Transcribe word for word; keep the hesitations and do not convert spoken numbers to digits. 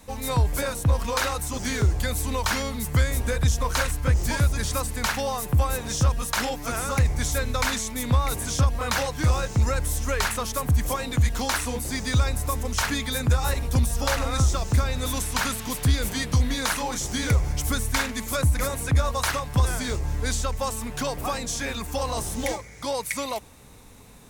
Junge, wer ist noch loyal zu dir? Kennst du noch irgendwen, der dich noch respektiert? Ich lass den Vorhang fallen, ich hab es prophezeit. Ich ändere mich niemals, ich hab mein Wort gehalten. Rap straight, zerstampft die Feinde wie Kurze und zieh die Lines dann vom Spiegel in der Eigentumswohnung. Ich hab keine Lust zu diskutieren, wie du mir, so ich dir. Ich piss dir in die Fresse, ganz egal was dann passiert. Ich hab was im Kopf, ein Schädel voller Smog, Godzilla.